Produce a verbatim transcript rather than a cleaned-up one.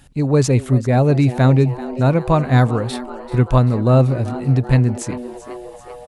It was a frugality founded not upon avarice, but upon the love of independency.